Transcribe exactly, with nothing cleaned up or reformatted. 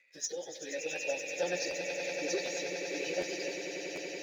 Restaure entre les laboratoires pharmaceutiques, les officines et les vies particuliers.